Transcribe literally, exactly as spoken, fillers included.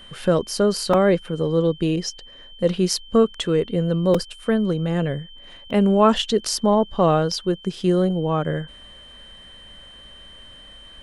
felt so sorry for the little beast that he spoke to it in the most friendly manner, and washed its small paws with the healing water.